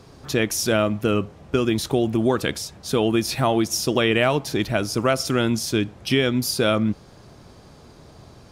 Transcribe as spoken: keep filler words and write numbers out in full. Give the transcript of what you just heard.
Vortex, um, the building's called the Vortex. So this is how it's laid out. It has the restaurants, uh, gyms, um,